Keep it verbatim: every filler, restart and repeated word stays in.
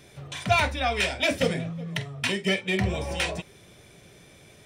Start it away. Listen to me. Me get the no seat.